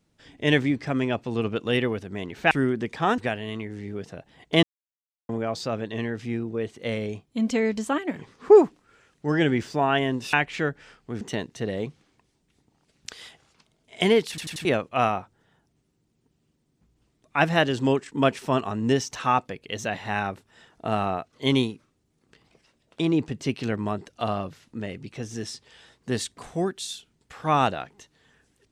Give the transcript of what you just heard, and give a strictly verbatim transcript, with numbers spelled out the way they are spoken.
interview coming up a little bit later with a manufacturer. Through the con, got an interview with a, and we also have an interview with a interior designer. Whew. We're going to be flying manufacturer with tent today. And it's, yeah, uh, I've had as much much fun on this topic as I have uh, any any particular month of May, because this this quartz product